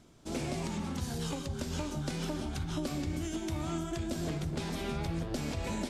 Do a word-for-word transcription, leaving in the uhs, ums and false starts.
Holy water,